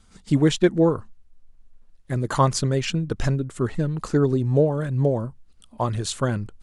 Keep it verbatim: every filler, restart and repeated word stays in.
He wished it were, and the consummation depended for him clearly more and more on his friend.